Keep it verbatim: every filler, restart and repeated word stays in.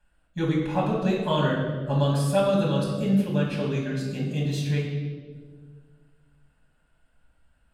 You'll be publicly honored among some of the most influential leaders in industry,